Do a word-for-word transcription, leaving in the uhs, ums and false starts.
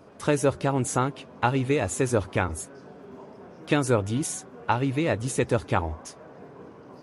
treize heures quarante-cinq, arrivée à seize heures quinze. quinze heures dix, arrivée à dix-sept heures quarante.